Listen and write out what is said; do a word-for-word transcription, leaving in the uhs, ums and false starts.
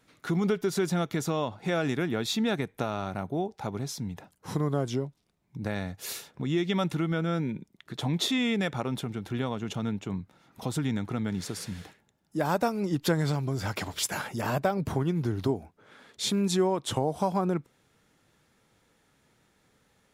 그분들 뜻을 생각해서 해야 할 일을 열심히 하겠다라고 답을 했습니다. 훈훈하죠. 네, 뭐 이 얘기만 들으면은 그 정치인의 발언처럼 좀 들려가지고 저는 좀 거슬리는 그런 면이 있었습니다. 야당 입장에서 한번 생각해 봅시다. 야당 본인들도 심지어 저 화환을